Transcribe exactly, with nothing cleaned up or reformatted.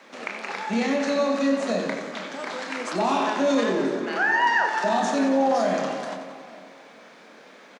D'Angelo Vincent. Lot two. Dawson Warren.